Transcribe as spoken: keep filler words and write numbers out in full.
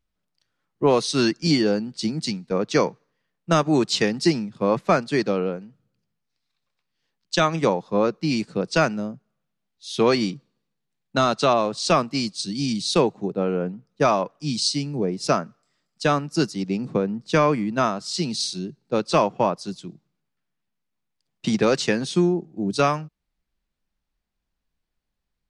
若是一人仅仅得救，那不前进和犯罪的人，将有何地可站呢？所以，那照上帝旨意受苦的人，要一心为善，将自己灵魂交于那信实的造化之主。彼得前书五章